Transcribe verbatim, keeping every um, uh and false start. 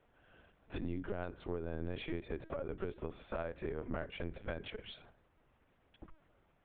The new grants were then initiated by the Bristol Society of Merchant Ventures.